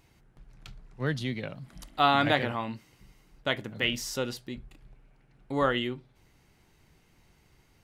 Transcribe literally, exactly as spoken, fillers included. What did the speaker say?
Where'd you go? Uh, I'm back, back at home. Back at the okay. base, so to speak. Where are you?